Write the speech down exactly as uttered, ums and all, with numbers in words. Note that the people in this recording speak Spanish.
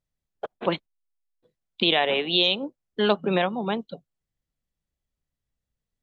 Pues tiraré bien los primeros momentos.